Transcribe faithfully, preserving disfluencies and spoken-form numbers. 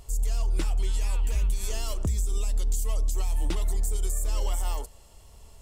Scout knock me out, pack you out. Diesel like a truck driver. Welcome to the sour house.